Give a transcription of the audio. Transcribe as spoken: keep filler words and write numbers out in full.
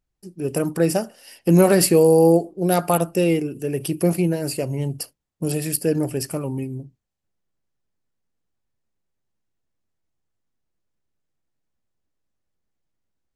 de otra empresa, él me ofreció una parte del, del equipo en financiamiento. No sé si ustedes me ofrezcan lo mismo.